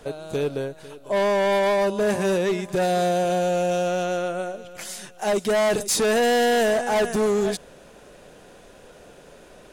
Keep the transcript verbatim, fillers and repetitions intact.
دل آل حیدر اگرچه عدو